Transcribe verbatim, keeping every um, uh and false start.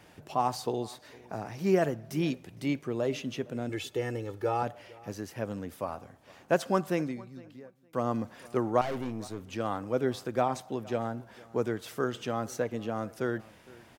apostles. Uh, he had a deep, deep relationship and understanding of God as his heavenly Father. That's one thing that you get from the writings of John, whether it's the Gospel of John, whether it's First John, Second John, Third.